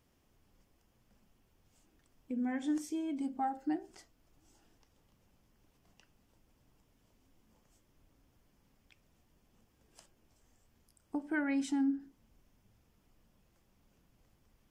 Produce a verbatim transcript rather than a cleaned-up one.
Emergency department. Operation